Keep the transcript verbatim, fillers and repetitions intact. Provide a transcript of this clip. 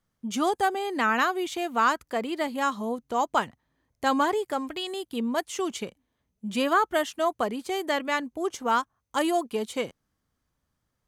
જો તમે નાણાં વિશે વાત કરી રહ્યા હોવ તો પણ, 'તમારી કંપનીની કિંમત શું છે?' જેવા પ્રશ્નો પરિચય દરમિયાન પૂછવા અયોગ્ય છે.